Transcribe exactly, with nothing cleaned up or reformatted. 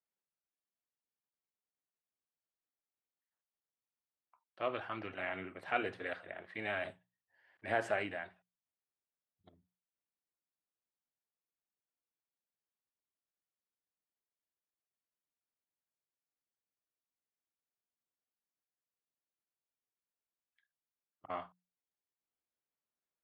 طب الحمد لله يعني اتحلت في الاخر، يعني فينا نهايه سعيده يعني. اه.